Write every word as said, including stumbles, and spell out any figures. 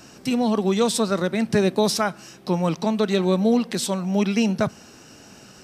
Sentimos orgullosos de repente de cosas como el cóndor y el huemul, que son muy lindas.